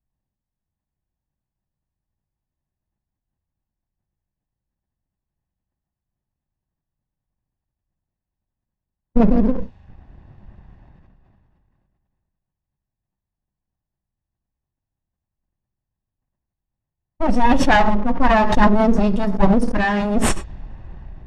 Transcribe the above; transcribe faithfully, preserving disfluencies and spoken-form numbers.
Eu já achava, vou procurar aqui alguns vídeos bons pra isso.